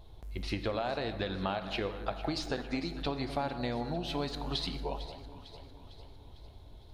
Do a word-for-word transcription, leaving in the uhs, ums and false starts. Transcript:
Il titolare del marchio acquista il diritto di farne un uso esclusivo.